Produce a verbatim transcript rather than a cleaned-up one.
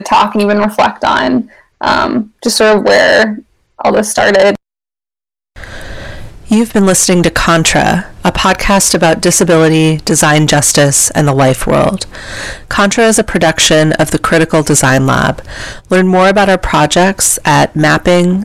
talk and even reflect on um, just sort of where all this started. You've been listening to Contra, a podcast about disability, design justice, and the life world. Contra is a production of the Critical Design Lab. Learn more about our projects at mapping